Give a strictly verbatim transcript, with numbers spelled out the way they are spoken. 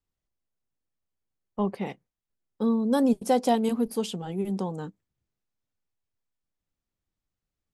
OK，嗯，那你在家里面会做什么运动呢？